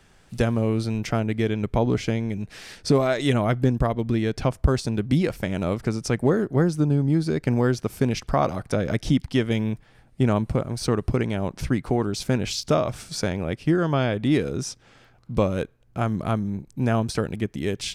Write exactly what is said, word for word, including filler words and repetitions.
demos and trying to get into publishing. And so I, you know, I've been probably a tough person to be a fan of, because it's like, where, where's the new music and where's the finished product? I, I keep giving, you know, I'm put, I'm sort of putting out three quarters finished stuff, saying like, here are my ideas, but I'm, I'm now I'm starting to get the itch